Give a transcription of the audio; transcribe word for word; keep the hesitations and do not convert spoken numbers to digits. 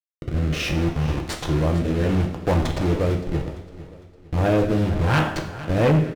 Ensure it's to run the any quantity of opium. Higher than that, eh?